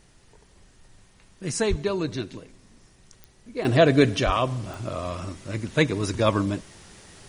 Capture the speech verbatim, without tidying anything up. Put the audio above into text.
They saved diligently. Again, had a good job. Uh, I think it was a government